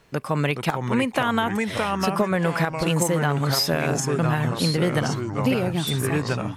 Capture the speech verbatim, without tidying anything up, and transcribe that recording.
då kommer det kapp. Om inte annat så kommer det nog kapp på insidan hos de här individerna. Det är ganska individerna.